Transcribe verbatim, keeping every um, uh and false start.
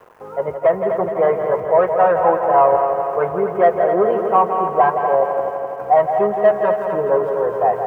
An extended compared to a four-star hotel where you get a really comfy blanket and two sets of pillows per bed.